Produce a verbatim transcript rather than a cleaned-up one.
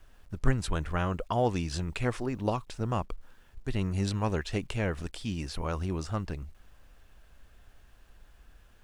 The prince went round all these and carefully locked them up, bidding his mother take care of the keys while he was hunting.